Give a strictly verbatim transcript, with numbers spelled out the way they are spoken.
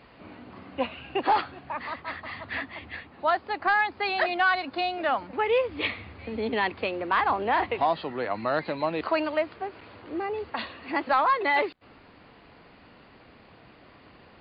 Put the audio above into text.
What's the currency in the United Kingdom? What is it? The United Kingdom, I don't know. Possibly American money. Queen Elizabeth money? That's all I know.